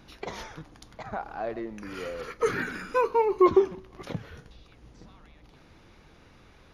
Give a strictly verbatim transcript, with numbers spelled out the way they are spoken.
I didn't do that.